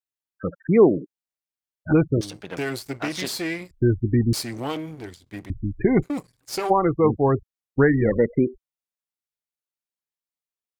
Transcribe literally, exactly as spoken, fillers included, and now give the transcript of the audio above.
for fuel. Listen, there's the B B C, there's the B B C One, there's the B B C Two, so on and so forth. Radio.